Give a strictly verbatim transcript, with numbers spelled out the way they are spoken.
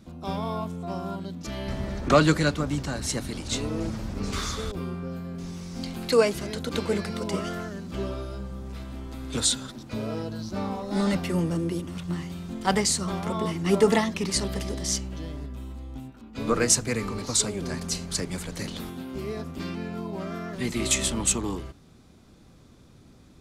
Voglio che la tua vita sia felice. Tu hai fatto tutto quello che potevi. Lo so. Non è più un bambino ormai. Adesso ha un problema e dovrà anche risolverlo da sé. Vorrei sapere come posso aiutarti. Sei mio fratello. Vedi, ci sono solo